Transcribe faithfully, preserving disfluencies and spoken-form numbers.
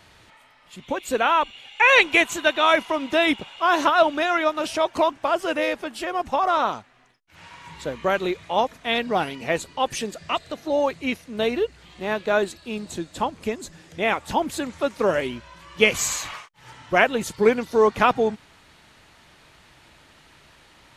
She puts it up and gets it to go from deep. A Hail Mary on the shot clock buzzer there for Gemma Potter. So Bradley off and running, has options up the floor if needed. Now goes into Tompkins. Now Thompson for three. Yes. Bradley splinting for a couple.